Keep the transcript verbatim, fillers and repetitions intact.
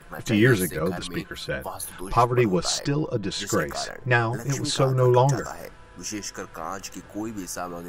Fifty years ago, the speaker said, poverty was still a disgrace. Now, it was so no longer.